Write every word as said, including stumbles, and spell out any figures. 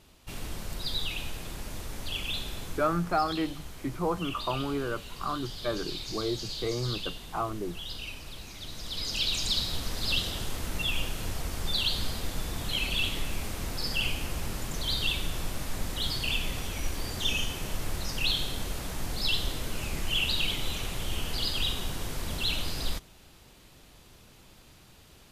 Dumbfounded, she told him calmly that a pound of feathers weighs the same as a pound of...